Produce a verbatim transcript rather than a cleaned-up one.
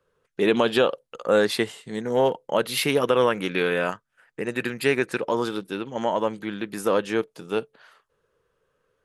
Benim acı e, şey benim o acı şeyi Adana'dan geliyor ya. Beni dürümcüye götür, az acılı dedim ama adam güldü, bizde acı yok dedi.